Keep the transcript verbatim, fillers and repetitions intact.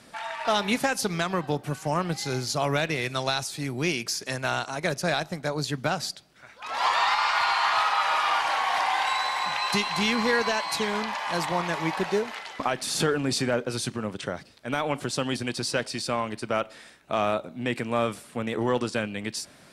Um, you've had some memorable performances already in the last few weeks, and uh, I gotta tell you, I think that was your best. do, do you hear that tune as one that we could do? I certainly see that as a Supernova track. And that one, for some reason, it's a sexy song. It's about uh, making love when the world is ending. It's